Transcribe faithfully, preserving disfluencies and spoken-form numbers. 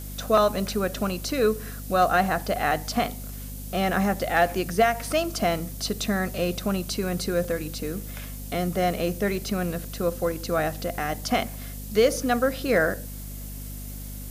twelve into a twenty-two, well, I have to add ten. And I have to add the exact same ten to turn a twenty-two into a thirty-two. And then a thirty-two into a forty-two, I have to add ten. This number here